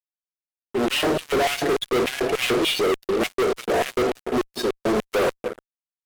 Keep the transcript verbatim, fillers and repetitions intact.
And then he would ask us to go back to our research.